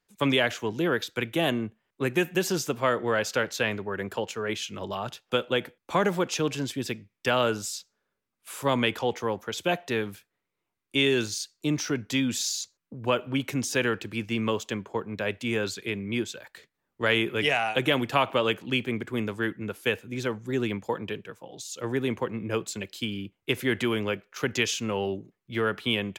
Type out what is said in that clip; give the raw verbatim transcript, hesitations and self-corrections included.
from the actual lyrics. But again, like th- this is the part where I start saying the word enculturation a lot. But like part of what children's music does from a cultural perspective is introduce what we consider to be the most important ideas in music, right? Like, yeah. Again, we talk about like leaping between the root and the fifth. These are really important intervals, are really important notes in a key if you're doing like traditional European